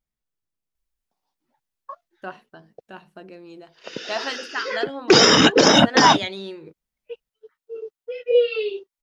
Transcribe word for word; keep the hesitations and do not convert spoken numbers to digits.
تحفة، تحفة جميلة. أنتِ عارفة لسه عاملة لهم برضه بس أنا يعني